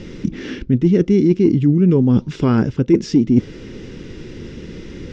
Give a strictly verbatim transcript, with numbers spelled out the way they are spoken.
Men det her, det er ikke julenummer fra, fra den C D.